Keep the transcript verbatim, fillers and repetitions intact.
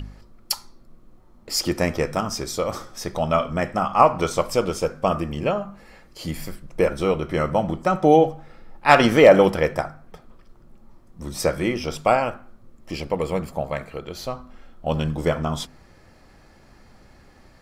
Ce qui est inquiétant, c'est ça, c'est qu'on a maintenant hâte de sortir de cette pandémie-là, qui perdure depuis un bon bout de temps, pour arriver à l'autre étape. Vous le savez, j'espère, puis je n'ai pas besoin de vous convaincre de ça, on a une gouvernance